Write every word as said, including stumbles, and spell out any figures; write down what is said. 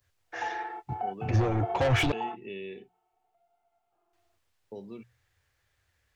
Olur. Güzel. Komşuda şey, e, olur.